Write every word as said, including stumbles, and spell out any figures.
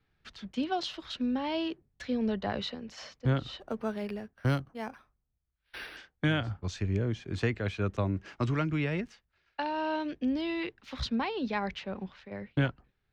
Die was volgens mij driehonderdduizend. Dus ja. ook wel redelijk. Ja. Ja. ja. Dat is wel serieus. Zeker als je dat dan... Want hoe lang doe jij het? Um, nu volgens mij een jaartje ongeveer. Ja.